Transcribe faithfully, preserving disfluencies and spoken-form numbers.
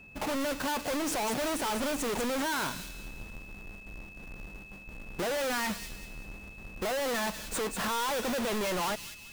คุณนะครับคนที่สองคนที่สามคนที่สี่คนที่ห้าแล้วยังไงแล้วยังไงสุดท้ายก็ไม่เป็นเมียน้อย